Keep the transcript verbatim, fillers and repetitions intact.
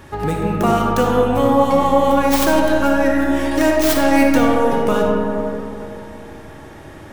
明白到愛失去一切都不